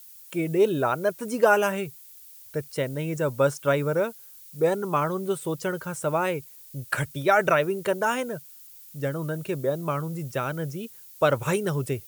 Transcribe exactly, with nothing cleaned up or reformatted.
केॾे लानत जी ॻाल्हि आहे त चेन्नईअ जा बस ड्राइवर ॿियनि माण्हुनि जो सोचण खां सवाइ घटिया ड्राइविंग कंदा आहिनि, ॼणु उन्हनि खे ॿियनि माण्हुनि जी जान जी परवाह ई न हुजे।